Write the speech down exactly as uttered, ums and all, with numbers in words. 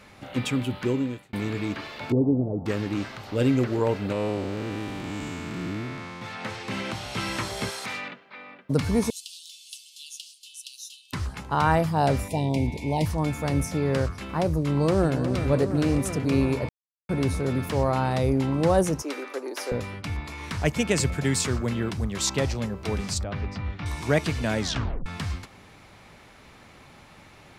in terms of building a community, building an identity, letting the world know. The producer. I have found lifelong friends here. I have learned what it means to be a producer before I was a T V producer. I think as a producer, when you're when you're scheduling or boarding stuff, it's recognize